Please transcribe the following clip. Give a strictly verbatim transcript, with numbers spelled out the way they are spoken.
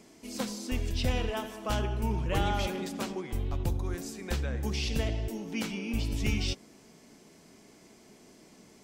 Co si včera v parku hrál? Oni všichni spamují a pokoje si nedaj. Už neuvidíš příště.